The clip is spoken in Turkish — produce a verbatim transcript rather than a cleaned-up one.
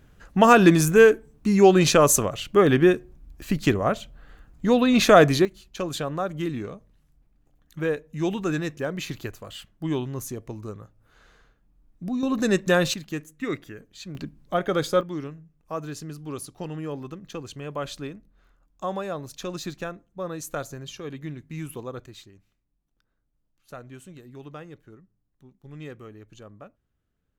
Mahallemizde bir yol inşası var. Böyle bir fikir var. Yolu inşa edecek çalışanlar geliyor. Ve yolu da denetleyen bir şirket var. Bu yolun nasıl yapıldığını. Bu yolu denetleyen şirket diyor ki, şimdi arkadaşlar buyurun, adresimiz burası, konumu yolladım, çalışmaya başlayın. Ama yalnız çalışırken bana isterseniz şöyle günlük bir yüz dolar ateşleyin. Sen diyorsun ki yolu ben yapıyorum. Bu, bunu niye böyle yapacağım ben?